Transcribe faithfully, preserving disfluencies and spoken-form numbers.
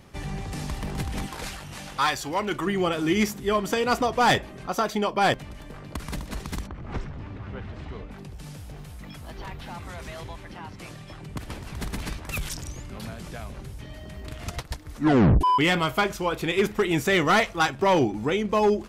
Alright, so we're on the green one at least. You know what I'm saying? That's not bad. That's actually not bad. Attack chopper available for tasking. Nomad down. But yeah, man, thanks for watching. It is pretty insane, right? Like, bro, Rainbow